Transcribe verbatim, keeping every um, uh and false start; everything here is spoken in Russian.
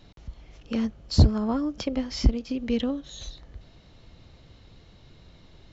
я целовал тебя среди берез